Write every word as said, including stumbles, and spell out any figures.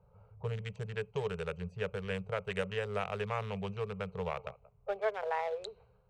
con il vice direttore dell'Agenzia per le Entrate Gabriella Alemanno. Buongiorno e ben trovata. Buongiorno a lei.